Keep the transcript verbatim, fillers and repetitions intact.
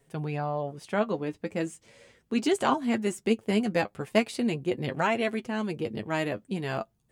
and we all struggle with, because we just all have this big thing about perfection and getting it right every time and getting it right up, you know,